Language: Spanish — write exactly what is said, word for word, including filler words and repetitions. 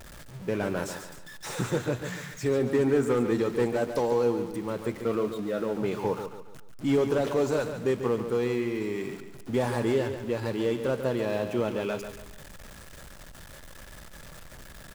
de la NASA. ¿Sí me entiendes? Donde yo tenga todo de última tecnología, lo mejor. Y otra cosa, de pronto eh, viajaría, viajaría y trataría de ayudarle a las